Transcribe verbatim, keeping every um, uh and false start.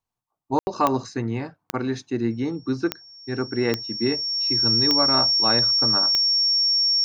Вӑл халӑхсене пӗрлештерекен пысӑк мероприятипе ҫыхӑнни вара лайӑх кӑна.